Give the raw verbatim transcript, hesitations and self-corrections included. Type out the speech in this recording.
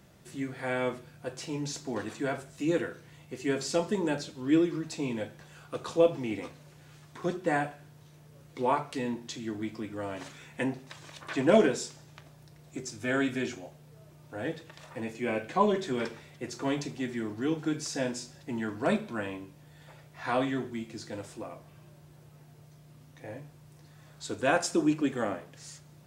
If you have a team sport, if you have theater, if you have something that's really routine, a, a club meeting, put that blocked into your weekly grind. And you notice it's very visual, right? And if you add color to it, it's going to give you a real good sense in your right brain how your week is going to flow. Okay? So that's the weekly grind.